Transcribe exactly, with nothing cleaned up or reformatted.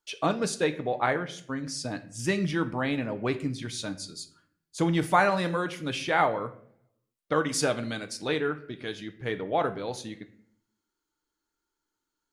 unmistakable Irish Spring scent zings your brain and awakens your senses. So when you finally emerge from the shower, thirty-seven minutes later, because you pay the water bill, so you can